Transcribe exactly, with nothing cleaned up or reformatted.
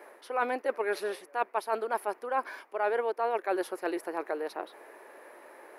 solamente porque se les está pasando una factura por haber votado alcaldes socialistas y alcaldesas.